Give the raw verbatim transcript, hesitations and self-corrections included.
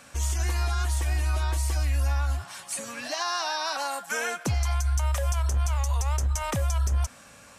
Show you how, show you how, show you how to love again.